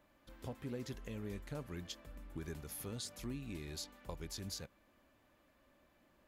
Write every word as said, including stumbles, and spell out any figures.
populated area coverage within the first three years of its inception.